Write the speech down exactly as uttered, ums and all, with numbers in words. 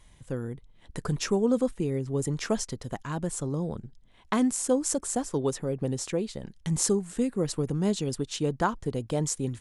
Third, the control of affairs was entrusted to the abbess alone, and so successful was her administration, and so vigorous were the measures which she adopted against the